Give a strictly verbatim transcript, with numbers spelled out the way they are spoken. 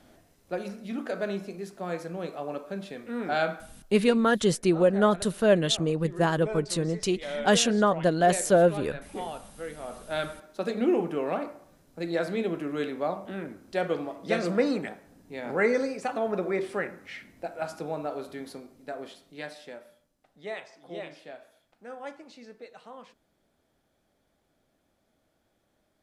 Like, you, you look at Benny and you think, this guy is annoying, I want to punch him. Mm. Um, if your majesty were not to furnish me with that opportunity, I should not the less serve you. Hard, very hard. Um, so I think Noura would do all right. I think Yasmina would do really well. Mm. Deborah... Yasmina? Yeah. Really? Is that the one with the weird fringe? That, that's the one that was doing some... That was... Yes, chef. Yes, Call yes. me chef. No, I think she's a bit harsh.